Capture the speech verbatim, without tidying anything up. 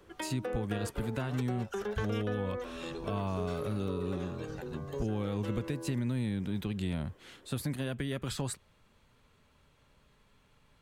Ці по віросповіданню, по, а, по ЛГБТ-теме, ну и, и другие. Собственно говоря, я, я пришел...